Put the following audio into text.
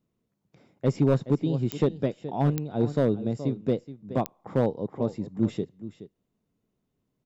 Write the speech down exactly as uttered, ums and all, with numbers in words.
As he was putting his shirt back on, I saw a massive bed bug crawl across his blue shirt.